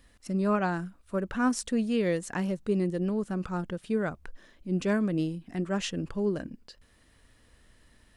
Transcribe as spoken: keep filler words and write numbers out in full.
Senora, for the past two years I have been in the northern part of Europe, in Germany and Russian Poland.